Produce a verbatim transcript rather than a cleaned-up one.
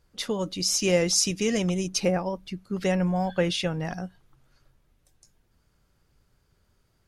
Autour du siège civil et militaire du gouvernement régional.